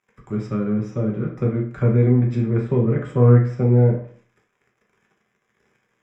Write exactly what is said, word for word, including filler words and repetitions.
vesaire vesaire. Tabii kaderin bir cilvesi olarak sonraki sene